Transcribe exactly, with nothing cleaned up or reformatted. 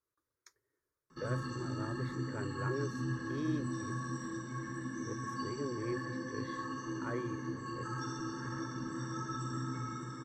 Da es im Arabischen kein langes E gibt, wird es regelmäßig durch Ei ersetzt.